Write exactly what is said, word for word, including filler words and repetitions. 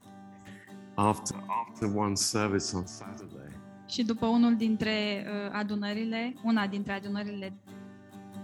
After after one service on Saturday. Și după unul dintre uh, adunările, una dintre adunările